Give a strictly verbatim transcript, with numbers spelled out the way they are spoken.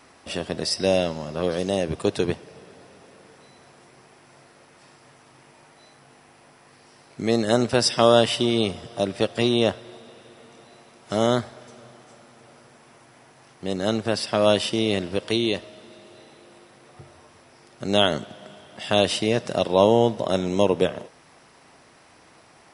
شيخ الإسلام وله عناية بكتبه. من أنفس حواشيه الفقهية ها من أنفس حواشيه الفقهية نعم حاشية الروض المربع.